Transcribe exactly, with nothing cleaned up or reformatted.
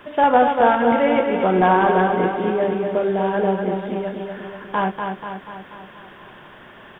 Saba sangre y palala decía, y palala decía.